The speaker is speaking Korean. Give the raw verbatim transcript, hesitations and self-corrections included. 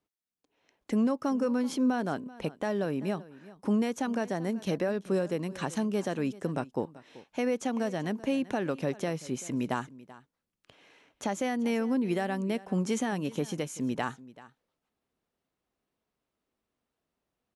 등록 헌금은 십만 원, 백 달러이며 국내 참가자는 개별 부여되는 가상계좌로 입금받고 해외 참가자는 페이팔로 결제할 수 있습니다. 자세한 내용은 위다락넷 공지사항에 게시됐습니다.